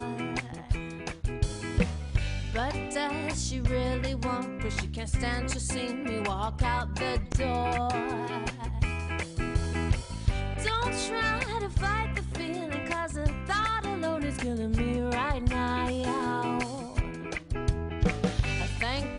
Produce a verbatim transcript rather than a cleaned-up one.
But does she really want? Cause she can't stand to see me walk out the door. Don't try to fight the feeling, cause the thought alone is killing me right now.